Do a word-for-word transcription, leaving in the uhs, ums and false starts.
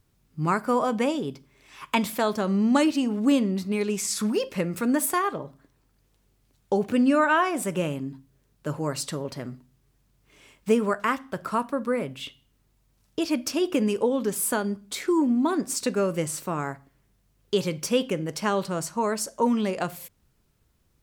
Marco obeyed, and felt a mighty wind nearly sweep him from the saddle. "Open your eyes again," the horse told him. They were at the copper bridge. It had taken the oldest son two months to go this far. It had taken the Taltos horse only a